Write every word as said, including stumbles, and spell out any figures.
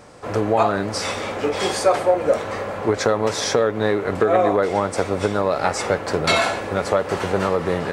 The wines, which are most Chardonnay and Burgundy white wines, have a vanilla aspect to them, and that's why I put the vanilla bean in.